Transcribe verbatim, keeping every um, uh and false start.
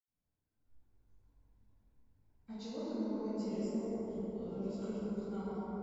А чего ты нового интересного уз- расскажи узнала